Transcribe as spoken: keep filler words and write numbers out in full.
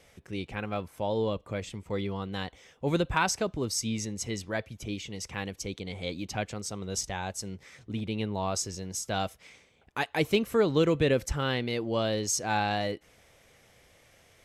Kind of have a follow-up question for you on that. Over the past couple of seasons, his reputation has kind of taken a hit. You touch on some of the stats and leading in losses and stuff. I, I think for a little bit of time it was uh,